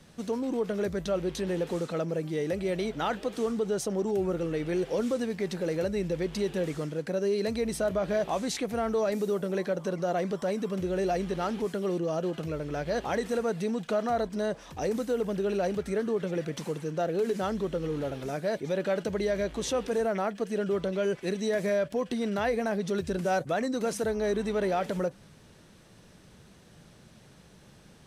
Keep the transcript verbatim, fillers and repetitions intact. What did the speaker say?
தொண்ணூறு ஓட்டங்களை பெற்றால் வெற்றி என்ற இலக்கோடு களமிறங்கிய இலங்கை அணி நாற்பத்தி ஒன்பது தசம் ஒரு ஓவர்கள் நிறைவில் ஒன்பது விக்கெட்டுகளை இழந்து இந்த வெற்றியை தேடிக் கொண்டிருக்கிறது. இலங்கை அணி சார்பாக அவிஷ்க பெர்னாண்டோ ஐம்பது ஓட்டங்களை கடத்திருந்தார். ஐம்பத்தி ஐந்து பந்துகளில் ஐந்து நான்கு ஓட்டங்கள் ஒரு ஆறு ஓட்டங்கள் அடங்கலாக அணித்தலைவர் திமுத் கருணாரத்ன ஐம்பத்தி ஏழு பந்துகளில் ஐம்பத்தி இரண்டு ஓட்டங்களை பெற்றுக் கொடுத்திருந்தார். ஏழு நான்கு ஓட்டங்கள் உள்ளடங்கலாக இவருக்கு அடுத்தபடியாக குஷால் பெரேரா நாற்பத்தி இரண்டு ஓட்டங்கள் இறுதியாக போட்டியின் நாயகனாக ஜொலித்திருந்தார். வனிந்து கசரங்க இறுதி வரை ஆட்டமிழக்க